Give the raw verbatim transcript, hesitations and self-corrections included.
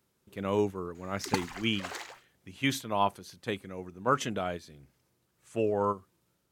taken over. When I say we, the Houston office had taken over the merchandising for